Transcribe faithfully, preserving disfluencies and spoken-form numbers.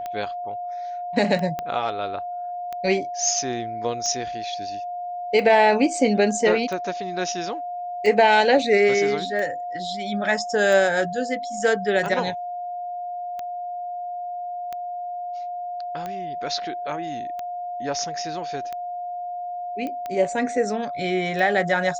Super bon. Ah là là. Oui. C'est une bonne série, je te dis. Eh ben oui, c'est une bonne T'as, série. t'as, t'as fini la saison? Eh ben là, La j'ai, saison un? j'ai- j'ai- il me reste euh, deux épisodes de la Ah dernière. non. Ah oui, parce que... Ah oui, il y a cinq saisons en fait. Oui, il y a cinq saisons et là, la dernière